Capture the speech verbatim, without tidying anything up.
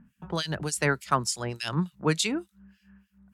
was there counseling them, would you?